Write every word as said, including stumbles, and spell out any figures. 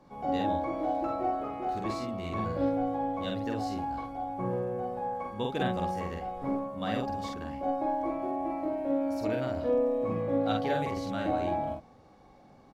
でも苦しんでいるならやめてほしいんだ。僕なんかのせいで迷ってほしくない。それなら諦めてしまえばいいもの。